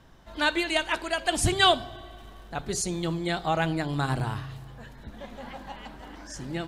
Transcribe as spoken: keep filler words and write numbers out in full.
Nabi lihat aku datang senyum, tapi senyumnya orang yang marah. Senyum